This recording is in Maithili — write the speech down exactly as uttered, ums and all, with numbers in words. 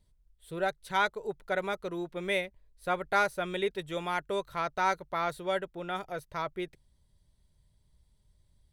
सुरक्षाक उपक्रमक रूपमे, सबटा सम्मिलित जोमाटो खाताक पासवर्ड पुनः स्थापित कयल गेल।